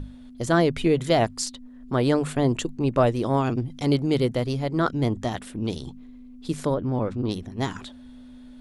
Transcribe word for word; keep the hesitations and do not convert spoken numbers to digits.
As I appeared vexed, my young friend took me by the arm and admitted that he had not meant that for me. He thought more of me than that.